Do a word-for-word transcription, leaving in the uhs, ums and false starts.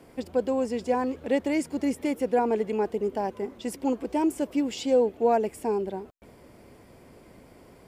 După douăzeci de ani, retrăiesc cu tristețe dramele din maternitate și spun, puteam să fiu și eu o Alexandra.